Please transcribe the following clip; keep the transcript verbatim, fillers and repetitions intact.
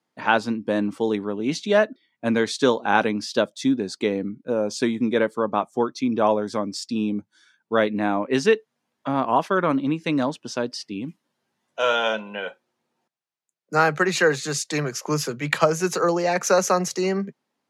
hasn't been fully released yet, and they're still adding stuff to this game. Uh, so you can get it for about fourteen dollars on Steam right now. Is it uh, offered on anything else besides Steam? Uh, no. No, I'm pretty sure it's just Steam exclusive because it's early access on Steam.